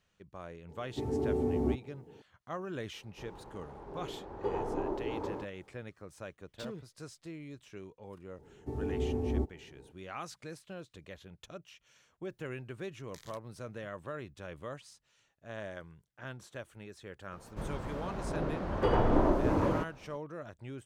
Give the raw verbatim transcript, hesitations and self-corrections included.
by inviting Stephanie Regan, our relationships guru, but is a day-to-day clinical psychotherapist to steer you through all your relationship issues. We ask listeners to get in touch with their individual problems, and they are very diverse. Um, and Stephanie is here to answer them. So if you want to send in a hard shoulder at news